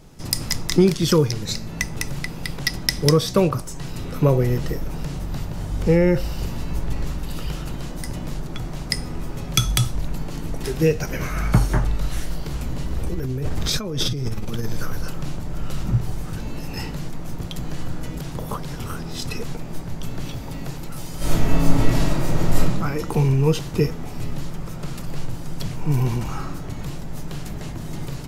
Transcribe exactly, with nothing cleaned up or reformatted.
人気商品でした。おろしとんかつ、卵入れて、えー、これで食べます。これめっちゃ美味しいね、これで食べたら。でね、こういう風にして、はい、こんのして、うん。